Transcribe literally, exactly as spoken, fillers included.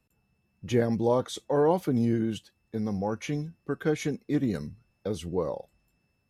Jam blocks are often used in the marching percussion idiom as well.